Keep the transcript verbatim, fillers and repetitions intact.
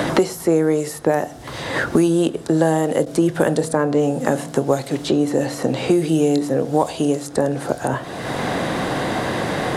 this series that we learn a deeper understanding of the work of Jesus and who he is and what he has done for us.